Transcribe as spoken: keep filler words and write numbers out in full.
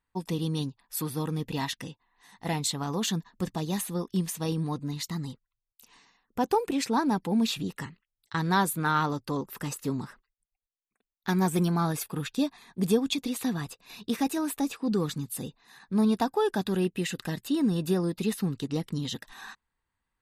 желтый ремень с узорной пряжкой. Раньше Волошин подпоясывал им свои модные штаны. Потом пришла на помощь Вика. Она знала толк в костюмах. Она занималась в кружке, где учат рисовать, и хотела стать художницей, но не такой, которые пишут картины и делают рисунки для книжек,